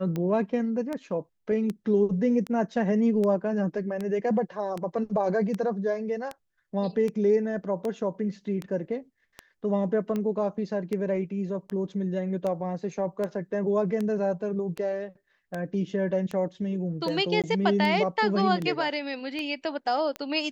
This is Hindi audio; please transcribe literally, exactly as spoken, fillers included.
गोवा के अंदर या शॉपिंग क्लोथिंग इतना अच्छा है नहीं गोवा का, जहां तक मैंने देखा है। बट हाँ, अपन बागा की तरफ जाएंगे ना, वहाँ पे एक लेन है प्रॉपर शॉपिंग स्ट्रीट करके। तो वहाँ पे अपन को काफी सारी की वेराइटीज ऑफ क्लोथ्स मिल जाएंगे, तो आप वहां से शॉप कर सकते हैं। गोवा के अंदर ज्यादातर लोग क्या है, टी शर्ट एंड शॉर्ट्स में ही घूमते हैं, तुम्हें तो कैसे पता मेन है इतना आपको वही गोवा के मिलेगा। बारे में? मुझे ये तो बताओ, तुम्हें